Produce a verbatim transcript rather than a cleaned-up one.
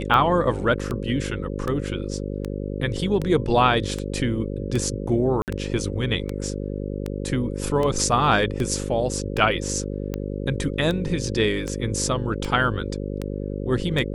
The hour of retribution approaches, and he will be obliged to disgorge his winnings, to throw aside his false dice, and to end his days in some retirement where he may